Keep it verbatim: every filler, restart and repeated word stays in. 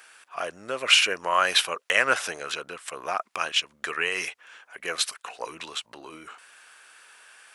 I'd never strain my eyes for anything as I did for that patch of grey against the cloudless blue.